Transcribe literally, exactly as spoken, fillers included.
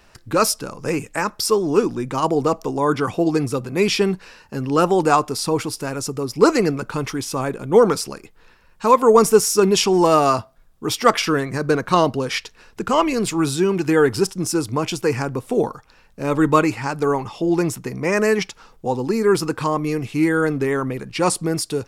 gusto, they absolutely gobbled up the larger holdings of the nation and leveled out the social status of those living in the countryside enormously. However, once this initial uh, restructuring had been accomplished, the communes resumed their existences much as they had before. Everybody had their own holdings that they managed, while the leaders of the commune here and there made adjustments to